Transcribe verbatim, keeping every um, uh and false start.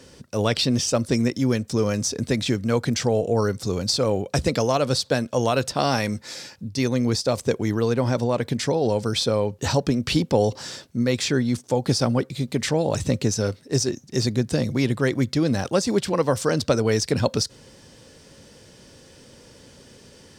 Election is something that you influence and things you have no control or influence. So I think a lot of us spend a lot of time dealing with stuff that we really don't have a lot of control over. So helping people make sure you focus on what you can control, I think is a, is a, is a good thing. We had a great week doing that. Let's see which one of our friends, by the way, is going to help us.